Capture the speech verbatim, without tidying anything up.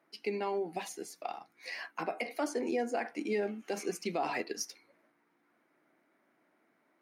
nicht genau, was es war. Aber etwas in ihr sagte ihr, dass es die Wahrheit ist.